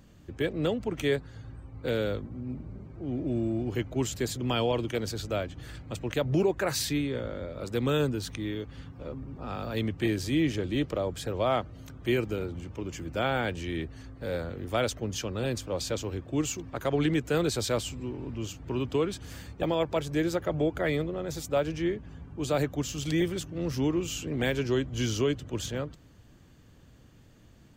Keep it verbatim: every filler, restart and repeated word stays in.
Não porque é, o, o recurso tenha sido maior do que a necessidade, mas porque a burocracia, as demandas que a, a M P exige ali para observar perda de produtividade é, e várias condicionantes para o acesso ao recurso acabam limitando esse acesso do, dos produtores, e a maior parte deles acabou caindo na necessidade de usar recursos livres com juros em média de dezoito por cento.